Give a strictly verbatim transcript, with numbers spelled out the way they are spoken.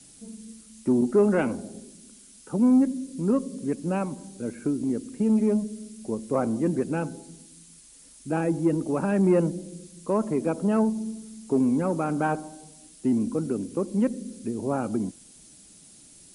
chủ trương rằng thống nhất nước Việt Nam là sự nghiệp thiêng liêng của toàn dân Việt Nam. Đại diện của hai miền có thể gặp nhau, cùng nhau bàn bạc, tìm con đường tốt nhất để hòa bình